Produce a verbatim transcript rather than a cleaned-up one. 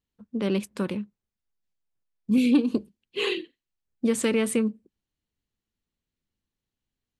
de la historia. Yo sería así.